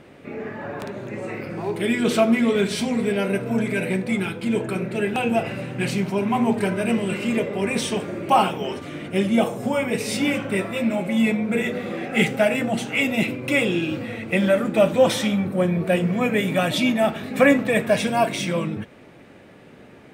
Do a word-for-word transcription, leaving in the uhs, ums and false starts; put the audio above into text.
Queridos amigos del sur de la República Argentina, aquí los Cantores del Alba, les informamos que andaremos de gira por esos pagos. El día jueves siete de noviembre estaremos en Esquel, en la ruta doscientos cincuenta y nueve y Gallina, frente a la estación Action.